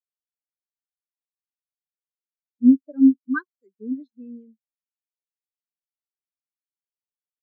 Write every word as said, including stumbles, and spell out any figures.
мистера макса день рождения